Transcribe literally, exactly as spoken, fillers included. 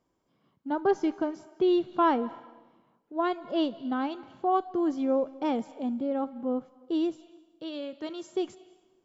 number sequence T five one eight nine four two zero S and date of birth is twenty six